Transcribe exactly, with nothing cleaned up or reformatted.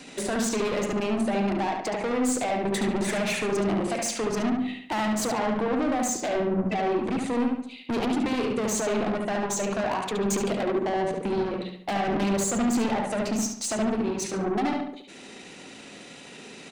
Thursday is the main thing that differs uh, between the fresh frozen and the fixed frozen. Um, so I'll go over this um, very briefly. We incubate the slime on the thermocycler after we take it out of the um, minus seventy at thirty-seven degrees for one minute.